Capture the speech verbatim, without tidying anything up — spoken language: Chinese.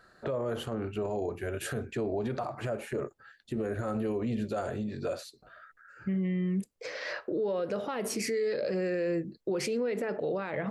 段位上去之后，我觉得就就我就打不下去了，基本上就一直在一直在死。嗯，我的话其实呃，我是因为在国外，然后